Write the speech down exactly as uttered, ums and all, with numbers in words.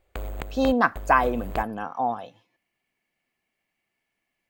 พี่หนักใจเหมือนกันนะออย